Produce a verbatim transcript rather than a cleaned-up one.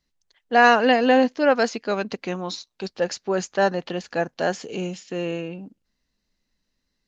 La, la, la lectura básicamente que hemos, que está expuesta de tres cartas es, eh,